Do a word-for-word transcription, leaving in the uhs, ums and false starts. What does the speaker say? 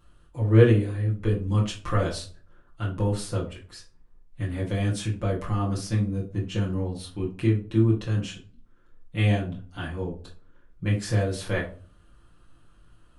Already I have been much pressed on both subjects, and have answered by promising that the generals would give due attention, and, I hoped, make satisfactory